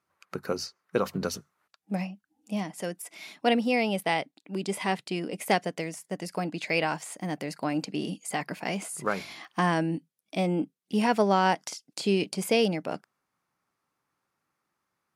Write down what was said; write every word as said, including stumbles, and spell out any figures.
because it often doesn't. Right. Yeah. So it's what I'm hearing is that we just have to accept that there's that there's going to be trade-offs and that there's going to be sacrifice. Right. Um, and you have a lot to, to say in your book.